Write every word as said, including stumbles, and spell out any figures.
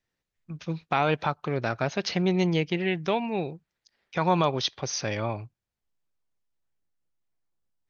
뭐 마을 밖으로 나가서 재밌는 얘기를 너무 경험하고 싶었어요.